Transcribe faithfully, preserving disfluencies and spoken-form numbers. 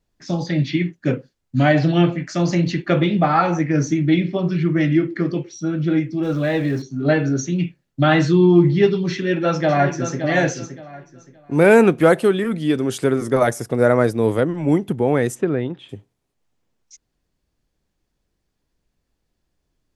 ficção científica, mas uma ficção científica bem básica, assim, bem infanto-juvenil, porque eu tô precisando de leituras leves, leves assim, mas o Guia do Mochileiro das Galáxias, você conhece? Mano, pior que eu li o Guia do Mochileiro das Galáxias quando eu era mais novo. É muito bom, é excelente.